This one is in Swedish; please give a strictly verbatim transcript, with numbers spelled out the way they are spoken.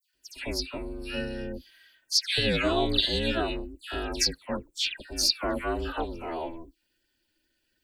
skriva om i den till kort. Svaret handlar om